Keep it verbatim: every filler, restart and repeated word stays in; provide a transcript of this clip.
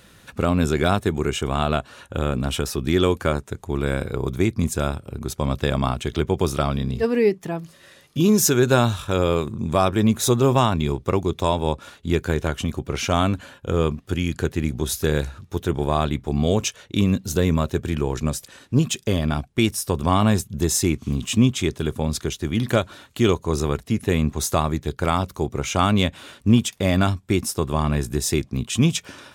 Pravne zagate bo reševala naša sodelavka, takole odvetnica, gospa Mateja Maček. Lepo pozdravljeni. Dobro jutro. In seveda vabljeni k sodelovanju. Prav gotovo je kaj takšnih vprašanj, pri katerih boste potrebovali pomoč in zdaj imate priložnost. Nič ena, petsto dvanajst, deset, nič, nič je telefonska številka, ki lahko zavrtite in postavite kratko vprašanje. Nič ena, petsto dvanajst, deset, nič, nič.